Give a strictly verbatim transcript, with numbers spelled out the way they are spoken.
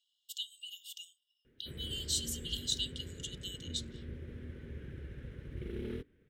دنبال چیزی میگشتم که وجود نداشت.